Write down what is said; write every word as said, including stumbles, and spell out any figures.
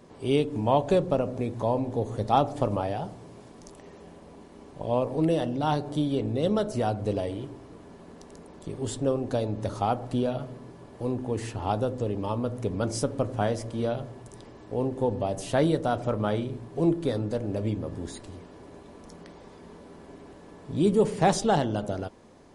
एक मौके पर अपनी कौम को खिताब फरमाया और उन्हें अल्लाह की ये नेमत याद दिलाई कि उसने उनका इंतखाब किया, उनको शहादत और इमामत के मनसब पर फायज किया, उनको बादशाही अता फरमाई, उनके अंदर नबी मबूस किए। ये जो फैसला है अल्लाह ताला